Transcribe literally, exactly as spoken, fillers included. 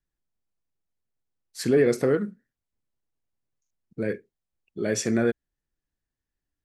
¿Sí la llegaste a ver? La, la escena de